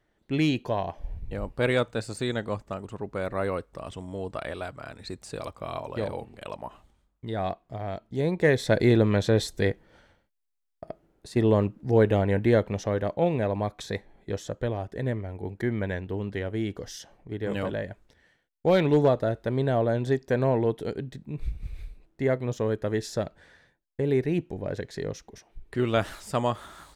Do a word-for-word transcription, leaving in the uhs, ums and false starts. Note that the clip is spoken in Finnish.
liikaa. Joo, periaatteessa siinä kohtaa, kun se rupeaa rajoittaa sun muuta elämää, niin sitten se alkaa olla Joo. ongelma. Ja äh, Jenkeissä ilmeisesti äh, silloin voidaan jo diagnosoida ongelmaksi, jos sä pelaat enemmän kuin kymmenen tuntia viikossa videopelejä. Joo. Voin luvata, että minä olen sitten ollut di- diagnosoitavissa peliriippuvaiseksi joskus. Kyllä, sama,